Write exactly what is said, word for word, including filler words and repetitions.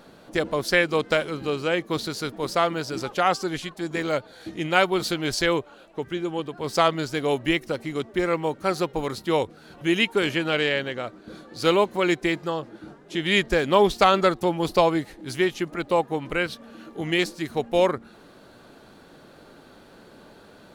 Ja, pa vse do, ta, do zdaj, ko se se posamezne začasne rešitve dela in najbolj sem vesel, ko pridemo do posameznega objekta, ki ga odpiramo kar za povrstjo. Veliko je že narejenega, zelo kvalitetno. Če vidite nov standard v mostovih z večjim pretokom, brez umestnih opor,